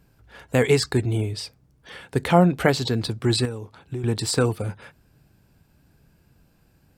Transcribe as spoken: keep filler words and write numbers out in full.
There is good news. The current president of Brazil, Lula da Silva,